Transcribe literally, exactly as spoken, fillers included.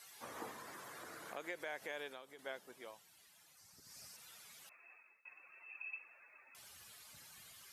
I'll get back at it and I'll get back with y'all.